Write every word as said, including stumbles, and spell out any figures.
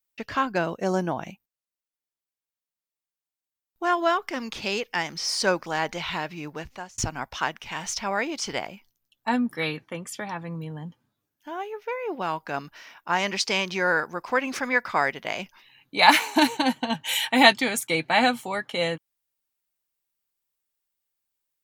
Chicago, Illinois. Well, welcome, Kate. I am so glad to have you with us on our podcast. How are you today? I'm great. Thanks for having me, Lynn. Oh, you're very welcome. I understand you're recording from your car today. Yeah, I had to escape. I have four kids.